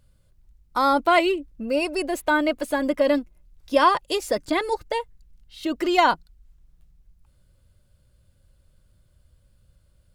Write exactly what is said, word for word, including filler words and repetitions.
हां भाई, में बी दस्ताने पसंद करङ! क्या एह् सच्चैं मुख्त ऐ? शुक्रिया!